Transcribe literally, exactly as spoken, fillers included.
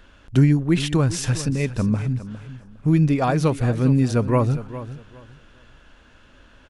Do you wish to assassinate the man who in the eyes of heaven is a brother?